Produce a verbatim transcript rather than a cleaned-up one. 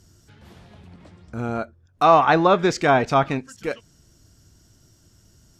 Uh, oh, I love this guy talking.